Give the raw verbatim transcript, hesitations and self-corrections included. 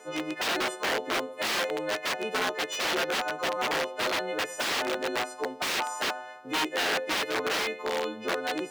Dominicana, es una capital que celebra con agosto el aniversario de las compactas. Dice Pietro Greco, jornalista